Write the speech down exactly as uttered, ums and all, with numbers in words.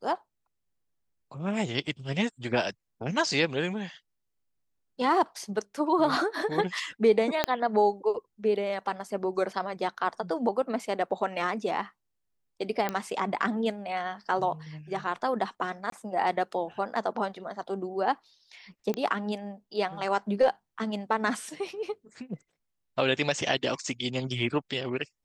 juga. Wah, ya itu mainnya juga panas ya bener. Yap, betul. Bedanya karena Bogor, bedanya panasnya Bogor sama Jakarta tuh Bogor masih ada pohonnya aja. Jadi kayak masih ada anginnya. Kalau hmm. Jakarta udah panas, nggak ada pohon atau pohon cuma satu dua. Jadi angin yang lewat juga angin panas. Oh, berarti masih ada oksigen yang dihirup ya, Ber?